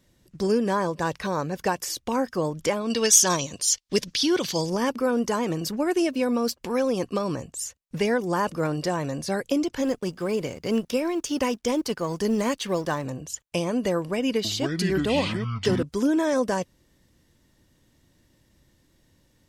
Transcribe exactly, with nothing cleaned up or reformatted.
Blue Nile dot com have got sparkle down to a science with beautiful lab-grown diamonds worthy of your most brilliant moments. Their lab-grown diamonds are independently graded and guaranteed identical to natural diamonds, and they're ready to ship ready to your to door. Ship. Go to Blue Nile dot com.